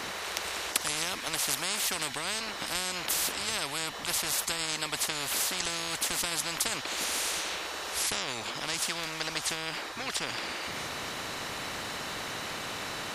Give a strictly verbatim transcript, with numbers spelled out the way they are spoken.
Yep, and this is me, Sean O'Brien, and yeah, we're, this is day number two of Silo two thousand ten. So, an eighty-one millimeter mortar.